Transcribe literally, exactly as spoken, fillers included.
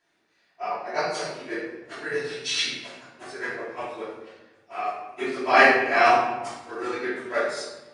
Uh, I got something that really cheap, considering what it comes with. Uh, it was a buy it now for a really good price.